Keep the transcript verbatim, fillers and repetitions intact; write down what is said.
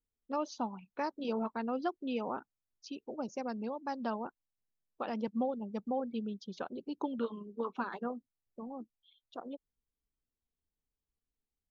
nó sỏi cát nhiều hoặc là nó dốc nhiều á, chị cũng phải xem là nếu mà ban đầu á, gọi là nhập môn, là nhập môn thì mình chỉ chọn những cái cung đường vừa phải thôi. Đúng rồi, chọn những